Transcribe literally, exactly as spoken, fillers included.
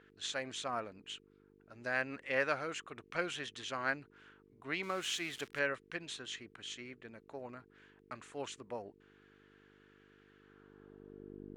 the same silence, and then, ere the host could oppose his design, Grimo seized a pair of pincers he perceived in a corner and forced the bolt.